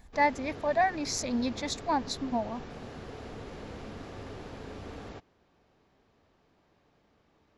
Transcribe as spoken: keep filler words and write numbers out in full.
Daddy, if I'd only seen you just once more.